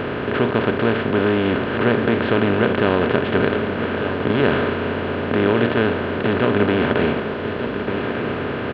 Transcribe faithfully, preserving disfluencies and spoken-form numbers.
the truck off a cliff with a great big sodding reptile attached to it. Yeah, the auditor is not going to be happy.